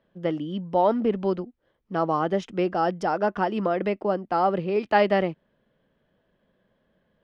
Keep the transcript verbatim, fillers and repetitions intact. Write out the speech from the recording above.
ದಲ್ಲಿ ಬಾಂಬ್ ಇರ್ಬೋದು. ನಾವ್ ಆದಷ್ಟ್ ಬೇಗ ಜಾಗ ಖಾಲಿ ಮಾಡ್ಬೇಕು ಅಂತ ಅವ್ರ್ ಹೇಳ್ತಾ ಇದಾರೆ.